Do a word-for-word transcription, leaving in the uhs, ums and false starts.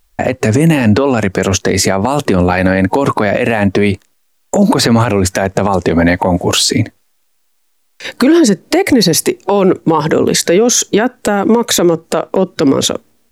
että Venäjän dollariperusteisia valtionlainojen korkoja erääntyi. Onko se mahdollista, että valtio menee konkurssiin? Kyllähän se teknisesti on mahdollista, jos jättää maksamatta ottamansa